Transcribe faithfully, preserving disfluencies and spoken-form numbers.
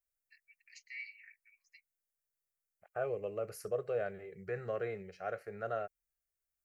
بستاهل يعني، فاهم قصدي؟ بحاول والله، بس برضه يعني بين نارين، مش عارف ان انا